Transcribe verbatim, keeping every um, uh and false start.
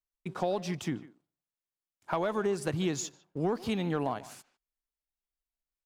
He called you to, however it is that He is working in your life,